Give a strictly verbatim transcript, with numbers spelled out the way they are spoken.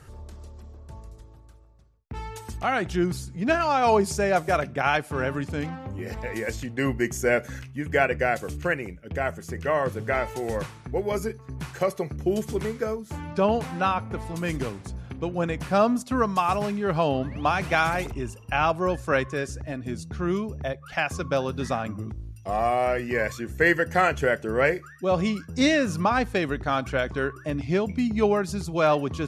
All right, Juice. You know how I always say I've got a guy for everything? Yeah, yes, you do, Big Seth. You've got a guy for printing, a guy for cigars, a guy for, what was it? Custom pool flamingos? Don't knock the flamingos. But when it comes to remodeling your home, my guy is Alvaro Freitas and his crew at Casabella Design Group. Ah, uh, yes, your favorite contractor, right? Well, he is my favorite contractor, and he'll be yours as well with just